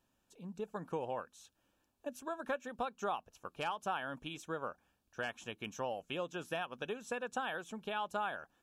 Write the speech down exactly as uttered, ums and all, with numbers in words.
in different cohorts. It's River Country Puck Drop. It's for Cal Tire in Peace River. Traction and control. Feel just that with the new set of tires from Cal Tire.